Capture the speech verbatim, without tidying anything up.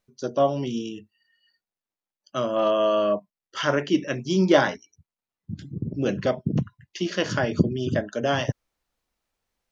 จะต้องมีเอ่อภารกิจอันยิ่งใหญ่เหมือนกับที่ใครๆเขามีกันก็ได้